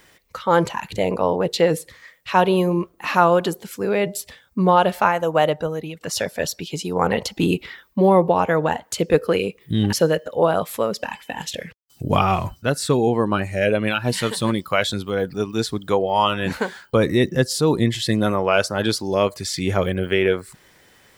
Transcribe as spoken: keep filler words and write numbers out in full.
contact angle, which is how do you, how does the fluids modify the wettability of the surface, because you want it to be more water wet typically mm. so that the oil flows back faster. Wow. That's so over my head. I mean, I have so many questions, but I, the list would go on. And But it, it's so interesting nonetheless. And I just love to see how innovative